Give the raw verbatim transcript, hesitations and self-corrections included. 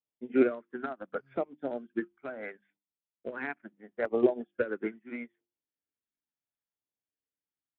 injury after another. But sometimes with players, what happens is they have a long spell of injuries.